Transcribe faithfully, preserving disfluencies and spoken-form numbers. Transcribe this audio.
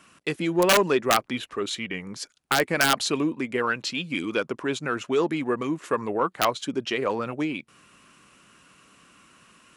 If you will only drop these proceedings, I can absolutely guarantee you that the prisoners will be removed from the workhouse to the jail in a week.